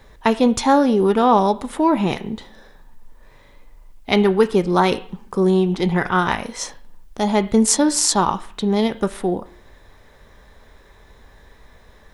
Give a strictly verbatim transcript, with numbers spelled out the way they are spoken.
I can tell you it all beforehand." And a wicked light gleamed in her eyes that had been so soft a minute before.